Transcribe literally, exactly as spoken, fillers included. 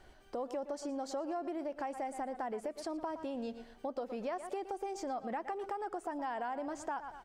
東京都心の商業ビルで開催されたレセプションパーティーに元フィギュアスケート選手の村上佳菜子さんが現れました。